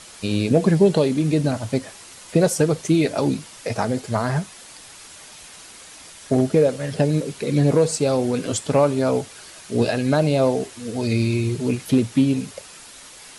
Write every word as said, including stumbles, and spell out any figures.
ممكن يكونوا طيبين جدا على فكره. في ناس طيبه كتير قوي اتعاملت معاها وكده، من من روسيا واستراليا و- والمانيا و- والفلبين.